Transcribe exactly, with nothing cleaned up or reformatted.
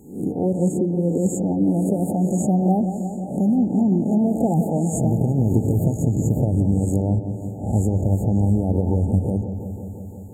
orvosi védésre, az olyan fontos ember, de nem, nem, nem a telefon sem. De reméldik, hogy fogsz is felhívni ezzel a telefonmal, mi arra volt neked.